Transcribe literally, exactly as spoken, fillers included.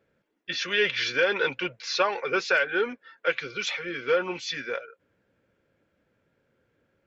Iswi agejdan n tuddsa d aseɛlem akked d useḥbiber n umsider.